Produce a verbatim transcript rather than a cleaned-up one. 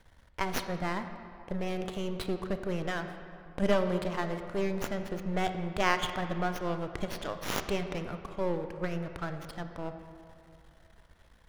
As for that, the man came to quickly enough, but only to have his clearing senses met and dashed by the muzzle of a pistol, stamping a cold ring upon his temple.